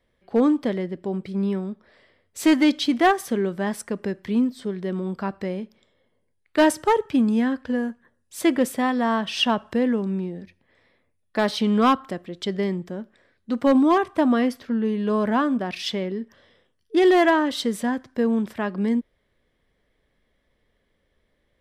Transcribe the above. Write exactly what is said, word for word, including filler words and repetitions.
Contele de Pompignan se decidea să lovească pe prințul de Montcapet, Gaspar Piniaclă se găsea la Chapelle-au-Mur. Ca și noaptea precedentă, după moartea maestrului Laurent d'Archel, el era așezat pe un fragment